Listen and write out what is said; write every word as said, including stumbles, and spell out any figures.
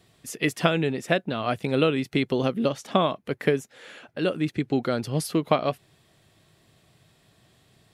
it's, it's turned on its head now. I think a lot of these people have lost heart because a lot of these people go into hospital quite often.